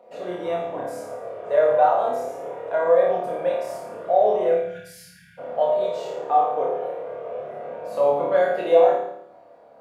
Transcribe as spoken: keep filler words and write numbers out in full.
Actually, the inputs, they're balanced, and we're able to mix all the inputs on each output. So compared to the art